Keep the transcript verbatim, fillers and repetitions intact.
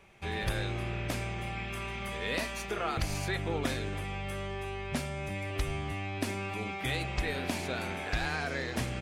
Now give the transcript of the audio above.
Siihen ekstra sipulin, kun keittiössä äärin